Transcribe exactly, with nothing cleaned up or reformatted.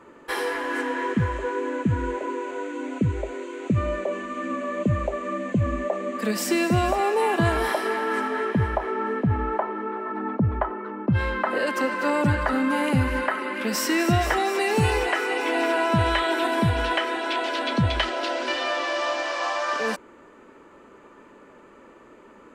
Красиво умирать, это дорого мне. Красиво умирать,